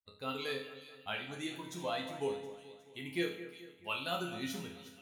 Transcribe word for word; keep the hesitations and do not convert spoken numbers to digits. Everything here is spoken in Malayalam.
സർക്കാരിലെ അഴിമതിയെക്കുറിച്ച് വായിക്കുമ്പോൾ എനിക്ക് വല്ലാതെ ദേഷ്യം വരുന്നു.